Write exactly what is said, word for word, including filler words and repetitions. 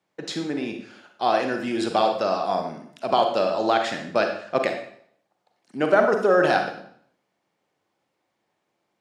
too many uh, interviews about the um, about the election, but okay. November third happened.